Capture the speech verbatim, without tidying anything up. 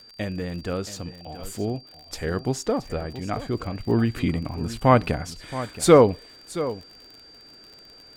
and then does some awful, terrible stuff that I do not feel comfortable repeating on this podcast. So, so